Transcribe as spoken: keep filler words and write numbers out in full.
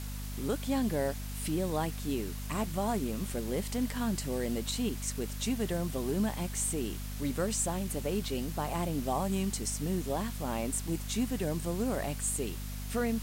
Look younger, feel like you. Add volume for lift and contour in the cheeks with Juvederm Voluma X C. Reverse signs of aging by adding volume to smooth laugh lines with Juvederm Volure X C. For